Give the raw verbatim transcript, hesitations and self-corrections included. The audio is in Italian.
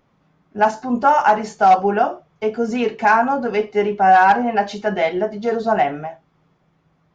La spuntò Aristobolo, e così Ircano dovette riparare nella cittadella di Gerusalemme.